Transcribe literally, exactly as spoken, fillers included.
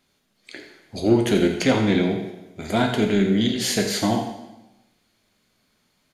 Route de Kermélo, vingt-deux mille sept cents.